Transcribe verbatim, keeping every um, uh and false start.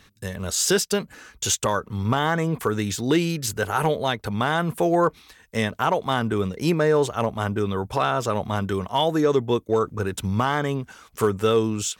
an assistant to start mining for these leads that I don't like to mine for. And I don't mind doing the emails. I don't mind doing the replies. I don't mind doing all the other book work, but it's mining for those